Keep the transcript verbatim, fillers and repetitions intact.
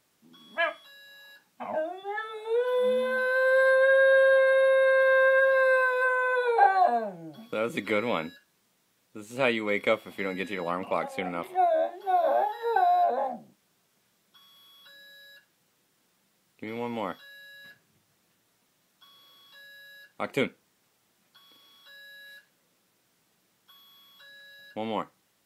That was a good one. This is how you wake up if you don't get to your alarm clock soon enough. Give me one more. Actun. One more.